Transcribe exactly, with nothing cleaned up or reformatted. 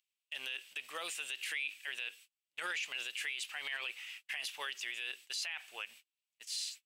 and the, the growth of the tree, or the nourishment of the tree, is primarily transported through the, the sapwood. It's